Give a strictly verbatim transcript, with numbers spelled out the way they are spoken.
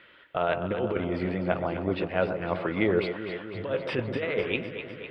Uh, nobody is using that language and hasn't now for years. But today,